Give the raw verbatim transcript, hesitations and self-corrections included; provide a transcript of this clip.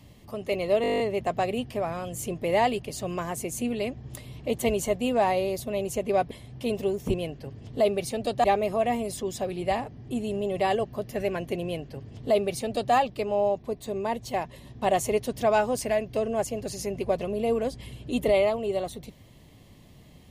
Contenedores de tapa gris que van sin pedal y que son más accesibles. Esta iniciativa es una iniciativa que introduce cimiento. La inversión total hará mejoras en su usabilidad y disminuirá los costes de mantenimiento. La inversión total que hemos puesto en marcha para hacer estos trabajos será en torno a ciento sesenta y cuatro mil euros y traerá unida la sustitución.